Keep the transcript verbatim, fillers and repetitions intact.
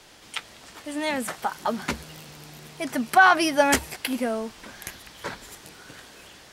His name is Bob. It's Bobby the mosquito.